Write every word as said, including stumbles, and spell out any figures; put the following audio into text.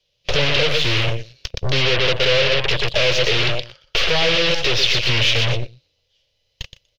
Point of view, we were prepared as a prior distribution.